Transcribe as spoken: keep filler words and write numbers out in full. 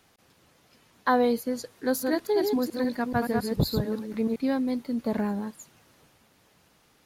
A veces, los cráteres muestran capas del subsuelo primitivamente enterradas.